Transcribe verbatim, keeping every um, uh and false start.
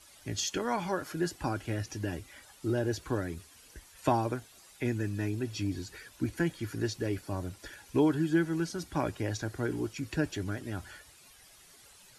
and stir our heart for this podcast today. Let us pray. Father, in the name of Jesus, we thank you for this day, Father. Lord, who's ever listens to this podcast, I pray, Lord, you touch him right now.